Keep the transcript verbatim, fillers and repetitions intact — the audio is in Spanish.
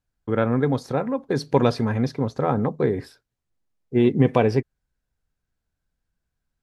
Lograron demostrarlo, pues, por las imágenes que mostraban, ¿no? Pues, eh, me parece